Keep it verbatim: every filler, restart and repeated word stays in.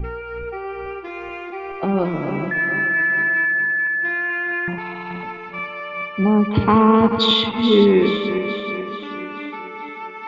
呃，那他去